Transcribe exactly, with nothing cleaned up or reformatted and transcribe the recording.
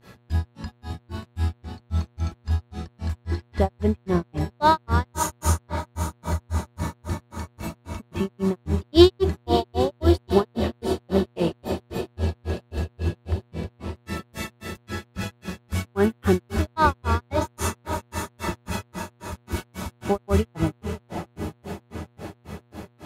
seventy-nine plus twenty-nine equals one hundred seventy-eight. one hundred plus forty-seven